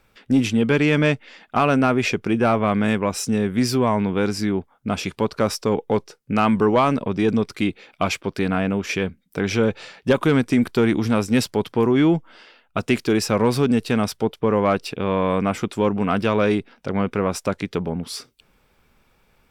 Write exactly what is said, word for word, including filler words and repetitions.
Nič neberieme, ale navyše pridávame vlastne vizuálnu verziu našich podcastov od number one, od jednotky až po tie najnovšie. Takže ďakujeme tým, ktorí už nás dnes podporujú a tí, ktorí sa rozhodnete nás podporovať e, našu tvorbu naďalej, tak máme pre vás takýto bonus.